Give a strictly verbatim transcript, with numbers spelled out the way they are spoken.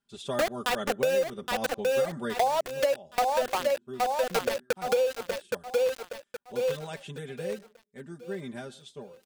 to start work right away with a possible groundbreaking in the fall. Local election day today, Andrew Green has the story.